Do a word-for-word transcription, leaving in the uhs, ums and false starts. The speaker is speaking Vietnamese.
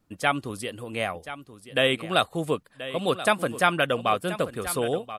phần trăm thuộc diện hộ nghèo. Đây cũng là khu vực có một trăm phần trăm là đồng bào dân tộc thiểu số.